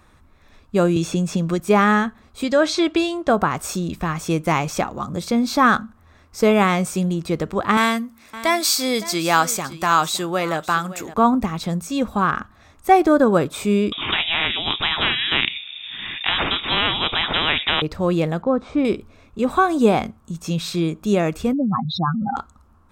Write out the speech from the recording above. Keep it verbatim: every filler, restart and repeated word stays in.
由于心情不佳，许多士兵都把气发泄在小王的身上。虽然心里觉得不安，但是只要想到是为了帮主公达成计划，再多的委屈被拖延了过去，一晃眼已经是第二天的晚上了。